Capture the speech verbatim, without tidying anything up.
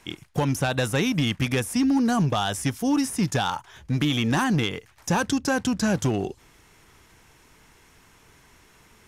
Kwa msaada zaidi piga simu namba sifuri sita mbili nane tatu tatu tatu.